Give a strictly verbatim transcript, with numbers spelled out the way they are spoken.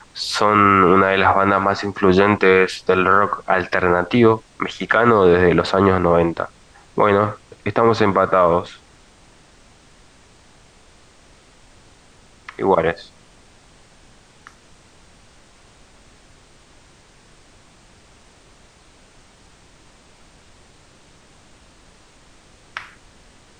Son una de las bandas más influyentes del rock alternativo mexicano desde los años noventa. Bueno, estamos empatados, iguales.